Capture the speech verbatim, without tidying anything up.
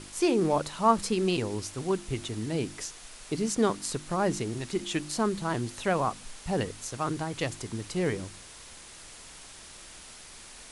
Seeing what hearty meals the wood-pigeon makes, it is not surprising that it should sometimes throw up pellets of undigested material.